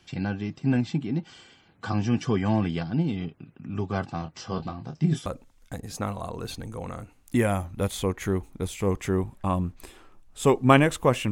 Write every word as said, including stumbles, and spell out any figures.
제나리 티능신기니 강중 초용리야니 루가르다 초당다 디스. But it's not a lot of listening going on. Yeah, that's so true. That's so true. Um, so my next question